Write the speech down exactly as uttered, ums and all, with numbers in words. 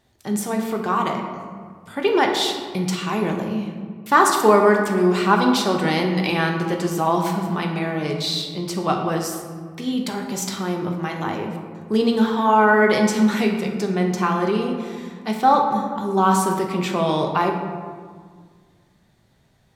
And so I forgot it, pretty much entirely. Fast forward through having children and the dissolve of my marriage into what was the darkest time of my life. Leaning hard into my victim mentality, I felt a loss of the control I